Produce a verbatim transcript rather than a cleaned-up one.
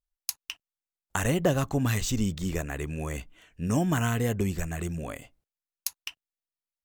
Arendaga kũmahe ciringi igana rĩmwe, no mararĩ andũ igana rĩmwe.